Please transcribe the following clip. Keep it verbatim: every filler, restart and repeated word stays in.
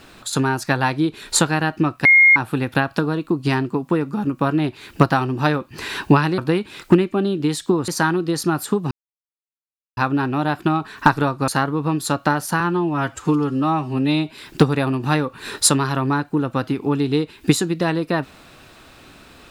समाजका लागि सकारात्मक आफूले प्राप्त गरेको ज्ञानको उपयोग गर्नुपर्ने बताउनुभयो। उहाँले कुनै पनि देशको सानो देशमा छु भावना नराख्न आग्रह गर सार्वभौम सत्ता सानो वा ठुलो नहुने दोहोर्याउनुभयो। समारोहमा कुलपति ओलीले विश्वविद्यालयका